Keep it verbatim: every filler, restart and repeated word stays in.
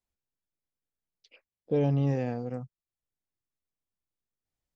Pero ni idea, bro.